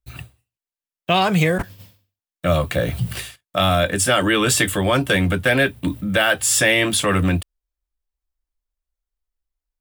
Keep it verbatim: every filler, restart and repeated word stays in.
Oh, I'm here. Oh, okay. Uh, it's not realistic for one thing, but then it that same sort of mentality